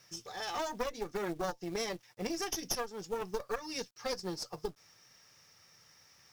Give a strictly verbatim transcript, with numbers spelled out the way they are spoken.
He's already a very wealthy man, and he's actually chosen as one of the earliest presidents of the